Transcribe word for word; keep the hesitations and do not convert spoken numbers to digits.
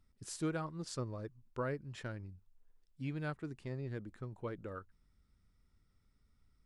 It stood out in the sunlight, bright and shining, even after the canyon had become quite dark.